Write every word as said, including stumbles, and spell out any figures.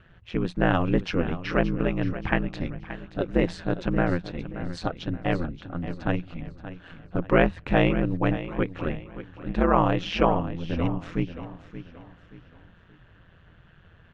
She was now literally trembling and panting at this her temerity in such an errant undertaking. Her breath came and went quickly, and her eyes shone with an infrequent